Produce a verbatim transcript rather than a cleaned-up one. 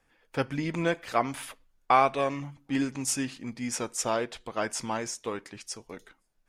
Verbliebene Krampfadern bilden sich in dieser Zeit bereits meist deutlich zurück.